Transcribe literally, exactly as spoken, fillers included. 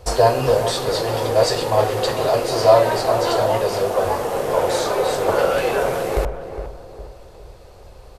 Standard, deswegen lasse ich mal den Titel anzusagen, das kann sich dann jeder selber aussuchen.